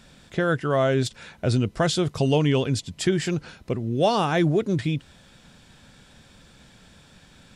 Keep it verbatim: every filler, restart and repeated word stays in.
characterized as an oppressive colonial institution, but why wouldn't he